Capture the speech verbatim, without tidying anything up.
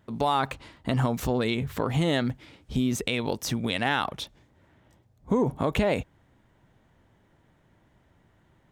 the block, and hopefully for him, he's able to win out. Whew, okay.